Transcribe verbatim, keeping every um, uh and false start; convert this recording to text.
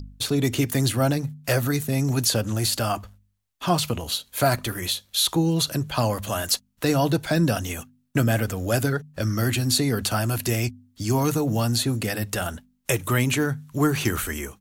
to keep things running, everything would suddenly stop. Hospitals, factories, schools, and power plants, they all depend on you. No matter the weather, emergency, or time of day, you're the ones who get it done. At Grainger, we're here for you